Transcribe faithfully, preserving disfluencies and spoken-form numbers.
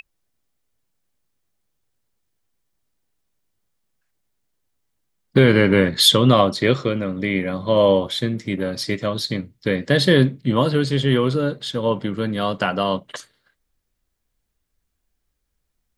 对对对，手脑结合能力，然后身体的协调性，对。但是羽毛球其实有的时候，比如说你要打到